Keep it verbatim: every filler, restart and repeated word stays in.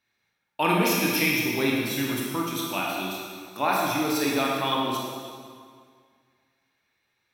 On a mission to change the way consumers purchase glasses, Glasses U S A dot com was